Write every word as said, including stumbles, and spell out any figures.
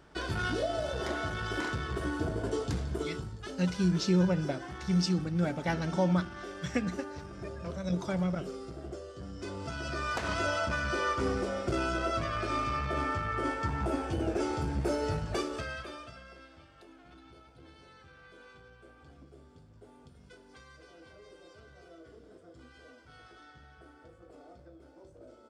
แล้วทีมชิวมันแบบทีมชิวมันหน่วยประกันสังคมอ่ะแล้วก็ต้องคอยมาแบบ